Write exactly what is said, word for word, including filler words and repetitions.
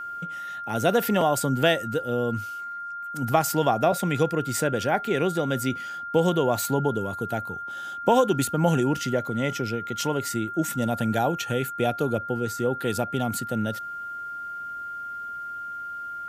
A zadefinoval som dve, d, uh, dva slova. Dal som ich oproti sebe, že aký je rozdiel medzi pohodou a slobodou ako takou. Pohodu by sme mohli určiť ako niečo, že keď človek si ufne na ten gauč, hej, v piatok a povie si, OK, zapínam si ten net.